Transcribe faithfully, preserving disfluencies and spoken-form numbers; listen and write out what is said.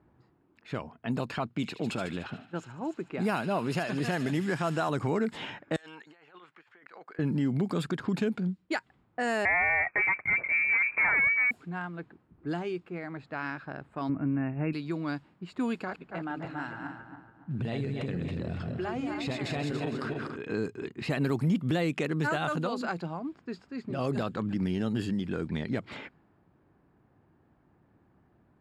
Zo, en dat gaat Piet ons uitleggen. Dat hoop ik, ja. Ja, nou, we zijn, we zijn benieuwd. We gaan het dadelijk horen. En jij, Helle, bespreekt ook een nieuw boek, als ik het goed heb. Ja, uh, namelijk Blije Kermisdagen van een uh, hele jonge historica, Emma de Haan. Blije Kermisdagen. Blije zijn, zijn, er ook, uh, zijn er ook niet blije Kermisdagen nou, dan? Dat was uit de hand, dus dat is niet... Nou, dat op die manier, dan is het niet leuk meer. Ja.